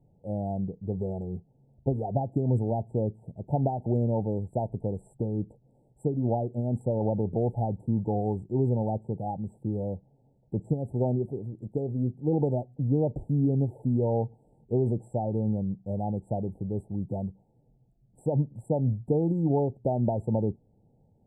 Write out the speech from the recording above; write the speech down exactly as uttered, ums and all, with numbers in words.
and Devaney. But yeah, that game was electric. A comeback win over South Dakota State. Sadie White and Sarah Weber both had two goals. It was an electric atmosphere. The chance for going, it gave you a little bit of that European feel. It was exciting, and, and I'm excited for this weekend. Some some dirty work done by some other.